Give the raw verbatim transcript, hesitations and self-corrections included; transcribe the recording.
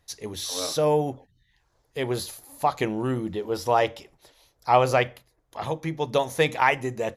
It was Oh, wow. so, it was fucking rude. It was like, I was like, I hope people don't think I did that